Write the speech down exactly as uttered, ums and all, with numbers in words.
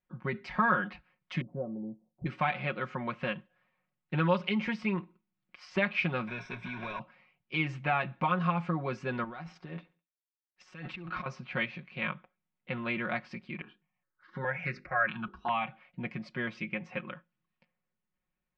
returned to Germany to fight Hitler from within. And the most interesting section of this, if you will, is that Bonhoeffer was then arrested, sent to a concentration camp, and later executed for his part in the plot and the conspiracy against Hitler.